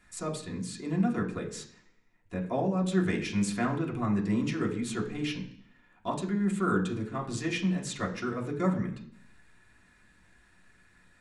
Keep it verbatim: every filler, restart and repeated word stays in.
substance in another place, that all observations founded upon the danger of usurpation ought to be referred to the composition and structure of the government.